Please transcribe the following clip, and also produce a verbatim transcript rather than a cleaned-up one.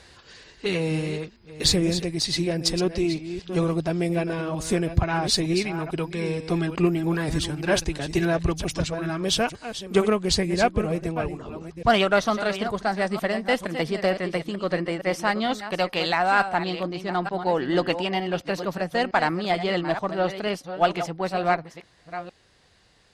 Eh, es evidente que si sigue Ancelotti, yo creo que también gana opciones para seguir y no creo que tome el club ninguna decisión drástica. Tiene la propuesta sobre la mesa, yo creo que seguirá, pero ahí tengo alguna duda. Bueno, yo creo que son tres circunstancias diferentes, treinta y siete, treinta y cinco, treinta y tres años. Creo que la edad también condiciona un poco lo que tienen los tres que ofrecer. Para mí ayer el mejor de los tres, o al que se puede salvar